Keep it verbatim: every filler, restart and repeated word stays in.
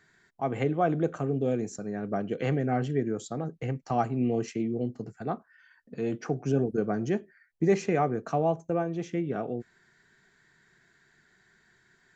Abi helva ile bile karın doyar insanı yani bence. Hem enerji veriyor sana hem tahinin o şey yoğun tadı falan. Ee, çok güzel oluyor bence. Bir de şey abi kahvaltıda bence şey ya o